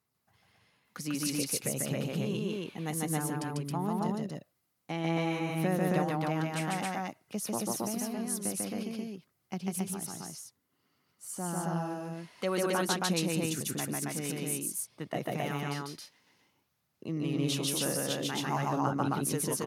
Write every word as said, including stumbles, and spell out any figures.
because he used to speak K E, and they said, no, we didn't find it. And further down, down, down the track, guess what was found? Speaks K E at his place. So there was a bunch of keys, which were magnetic keys, that they found in the initial search, and they held them up against